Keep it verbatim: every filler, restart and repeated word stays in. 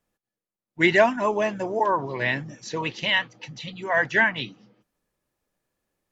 We don't know when the war will end, so we can't continue our journey.